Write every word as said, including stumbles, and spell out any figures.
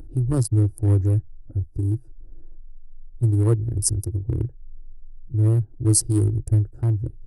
He was no forger or thief, in the ordinary sense of the word, nor was he a returned convict.